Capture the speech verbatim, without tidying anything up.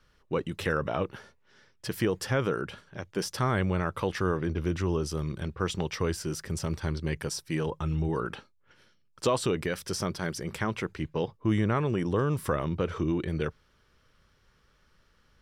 what you care about, to feel tethered at this time when our culture of individualism and personal choices can sometimes make us feel unmoored. It's also a gift to sometimes encounter people who you not only learn from, but who, in their